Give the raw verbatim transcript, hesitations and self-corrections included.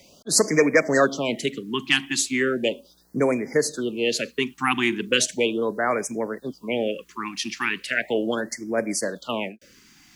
It's something that we definitely are trying to take a look at this year, but knowing the history of this, I think probably the best way to go about it is more of an incremental approach and try to tackle one or two levies at a time.